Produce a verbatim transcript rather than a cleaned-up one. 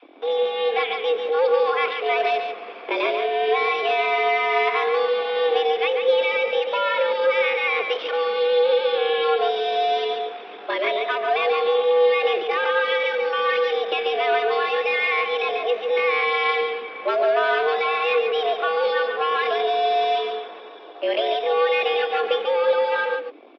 يريدون ليطفئوا